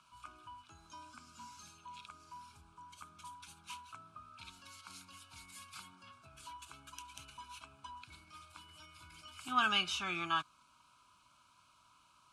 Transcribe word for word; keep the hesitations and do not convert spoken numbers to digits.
You want to make sure you're not